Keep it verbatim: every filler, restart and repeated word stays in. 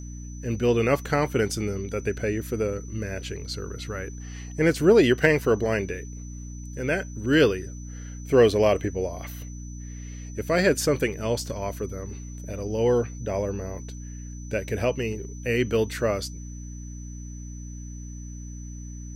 and build enough confidence in them that they pay you for the matching service, right? And it's really, you're paying for a blind date. And that really throws a lot of people off. If I had something else to offer them at a lower dollar amount that could help me, A, build trust,